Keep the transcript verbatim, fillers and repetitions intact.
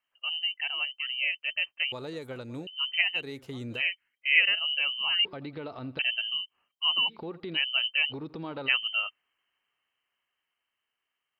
ವಲಯಗಳನ್ನು ರೇಖೆಯಿಂದ ಅಡಿಗಳ ಅಂತರ ಕೋರ್ಟಿನ ಗುರುತು ಮಾಡಲಾಗಿದೆ.